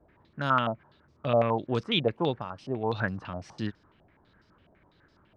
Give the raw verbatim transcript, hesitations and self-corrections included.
那呃，我自己的做法是我很尝试